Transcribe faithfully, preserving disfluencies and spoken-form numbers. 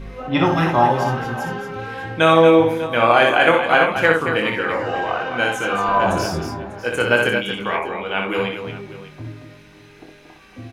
You don't like olives on pizza? No, no, I I don't I don't care for vinegar a whole lot. That's a Oh, I that's a see. that's a that's a me problem, and I'm willing